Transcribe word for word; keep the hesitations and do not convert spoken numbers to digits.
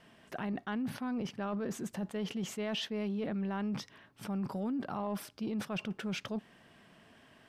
ein Anfang. Ich glaube, es ist tatsächlich sehr schwer, hier im Land von Grund auf die Infrastruktur strukturiert